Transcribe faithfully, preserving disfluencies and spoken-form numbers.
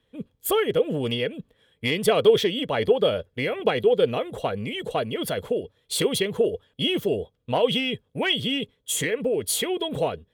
再等五年，原价都是一百多的、两百多的男款、女款牛仔裤、休闲裤、衣服、毛衣、卫衣，全部秋冬款，